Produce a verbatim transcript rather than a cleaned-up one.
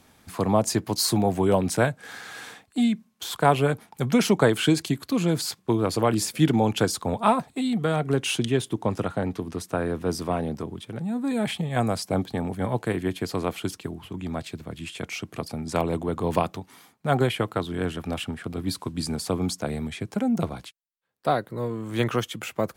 informacje podsumowujące i wskażę, wyszukaj wszystkich, którzy współpracowali z firmą czeską A i nagle trzydziestu kontrahentów dostaje wezwanie do udzielenia wyjaśnienia, a następnie mówią, ok, wiecie co, za wszystkie usługi macie dwadzieścia trzy procent zaległego vatu. Nagle się okazuje, że w naszym środowisku biznesowym stajemy się trendować. Tak, no w większości przypadków